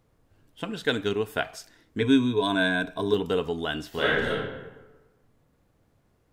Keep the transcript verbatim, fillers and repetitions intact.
So I'm just going to go to Effects. Maybe we want to add a little bit of a lens flare to it.